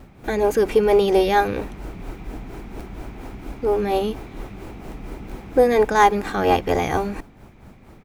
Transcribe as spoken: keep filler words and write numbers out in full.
อ่านหนังสือพิมพ์มณีหรือยังรู้ไหมเรื่องนั้นกลายเป็นข่าวใหญ่ไปแล้ว